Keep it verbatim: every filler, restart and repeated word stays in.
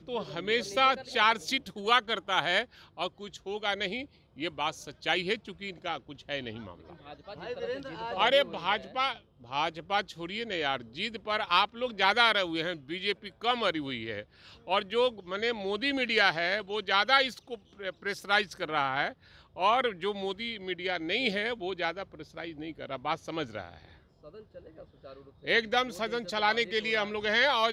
तो हमेशा चार्जशीट हुआ करता है और कुछ होगा नहीं, ये बात सच्चाई है, क्योंकि इनका कुछ है नहीं मामला। अरे भाजपा भाजपा छोड़िए ना यार, जिद पर आप लोग ज़्यादा अरे हुए हैं, बीजेपी कम अरी हुई है। और जो माने मोदी मीडिया है वो ज़्यादा इसको प्रेशराइज कर रहा है, और जो मोदी मीडिया नहीं है वो ज़्यादा प्रेशराइज नहीं कर रहा, बात समझ रहा है। सदन चलेगा सुचारू रूप से? एकदम सदन चलाने के लिए हम लोग हैं। और